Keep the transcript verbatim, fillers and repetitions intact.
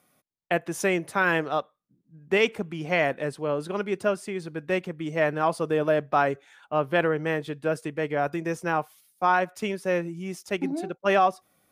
at the same time, uh, they could be had as well. It's going to be a tough season, but they could be had. And also they're led by uh, veteran manager Dusty Baker. I think there's now five teams that he's taken mm-hmm. to the playoffs.